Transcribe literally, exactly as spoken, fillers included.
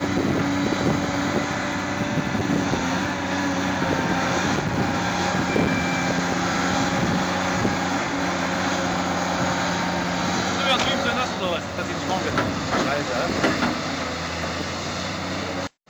Ja, drüben sind das so, das ist morgen. Scheiße.